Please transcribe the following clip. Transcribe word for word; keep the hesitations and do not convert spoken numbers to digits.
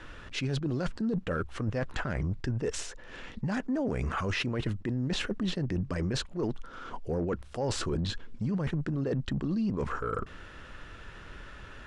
She has been left in the dark from that time to this, not knowing how she might have been misrepresented by Miss Gwilt, or what falsehoods you might have been led to believe of her.